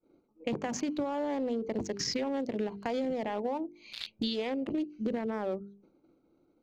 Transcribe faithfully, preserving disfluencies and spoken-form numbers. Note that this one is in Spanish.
Está situada en la intersección entre las calles de Aragón y Enric Granados.